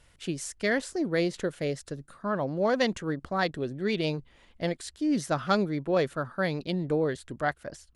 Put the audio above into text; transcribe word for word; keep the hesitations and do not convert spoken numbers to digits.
She scarcely raised her face to the colonel more than to reply to his greeting and excuse the hungry boy for hurrying indoors to breakfast.